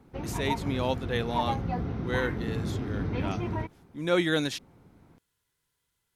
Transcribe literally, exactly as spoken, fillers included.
They say to me all the day long, where is your God? You know you're in the sh-